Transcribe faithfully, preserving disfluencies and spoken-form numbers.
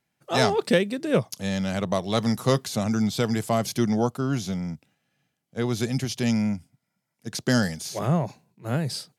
Oh, yeah. Okay, good deal. And I had about eleven cooks, one hundred seventy-five student workers, and it was an interesting experience. Wow, nice.